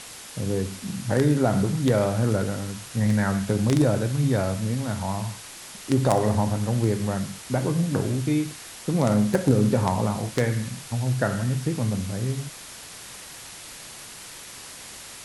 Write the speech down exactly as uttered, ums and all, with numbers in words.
rồi phải làm đúng giờ, hay là ngày nào từ mấy giờ đến mấy giờ, miễn là họ yêu cầu là hoàn thành công việc và đáp ứng đủ cái đúng là chất lượng cho họ là ok, không không cần nhất thiết là mình phải